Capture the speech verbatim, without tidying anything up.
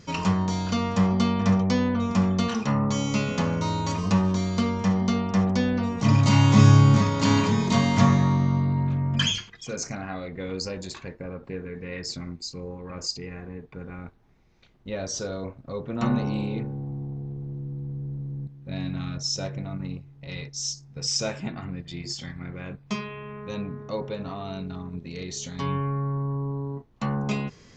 So that's kind of how it goes. I just picked that up the other day, so I'm still a little rusty at it. But uh, yeah, so open on the E, then uh, second on the A, the second on the G string, my bad. Then open on um, the A string.